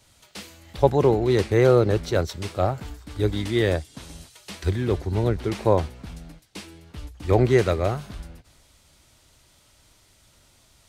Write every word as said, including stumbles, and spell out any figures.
톱으로 위에 베어냈지 않습니까? 여기 위에 드릴로 구멍을 뚫고 용기에다가